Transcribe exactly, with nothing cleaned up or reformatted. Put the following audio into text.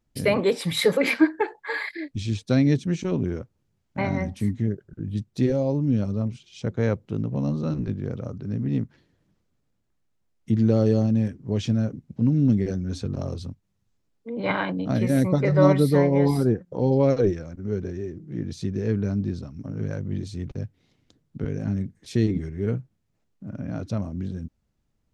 İşten Evet. geçmiş oluyor. İş işten geçmiş oluyor. Yani Evet. çünkü ciddiye almıyor. Adam şaka yaptığını falan zannediyor herhalde. Ne bileyim. İlla yani başına bunun mu gelmesi lazım? Yani Hani yani kesinlikle doğru kadınlarda da o var ya, söylüyorsun. o var yani böyle birisiyle evlendiği zaman veya birisiyle böyle hani şey görüyor. "Ha, ya tamam biz